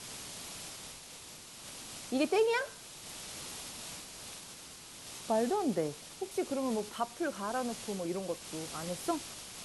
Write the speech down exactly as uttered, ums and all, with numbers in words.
이게 땡이야? 말도 안 돼. 혹시 그러면 뭐 밥풀 갈아놓고 뭐 이런 것도 안 했어?